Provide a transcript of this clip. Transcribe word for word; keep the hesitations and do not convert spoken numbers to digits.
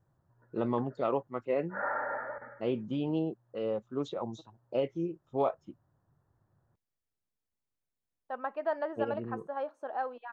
لما ممكن اروح مكان هيديني آه، فلوسي او مستحقاتي في وقتي. طب ما كده النادي هي دي الزمالك النقطة. حاسه هيخسر قوي.